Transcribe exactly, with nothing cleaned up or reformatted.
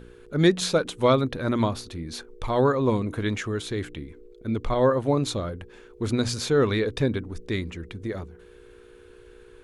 Amid such violent animosities, power alone could ensure safety, and the power of one side was necessarily attended with danger to the other.